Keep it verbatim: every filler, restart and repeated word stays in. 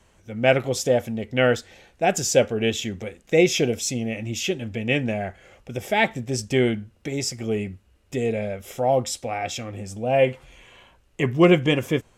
the medical staff and Nick Nurse, that's a separate issue, but they should have seen it and he shouldn't have been in there. But the fact that this dude basically did a frog splash on his leg, it would have been a fifty.